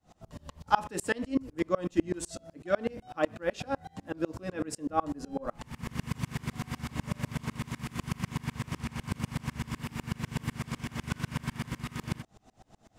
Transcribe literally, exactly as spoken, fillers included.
After sanding, we're going to use a gurney, high pressure, and we'll clean everything down with the water.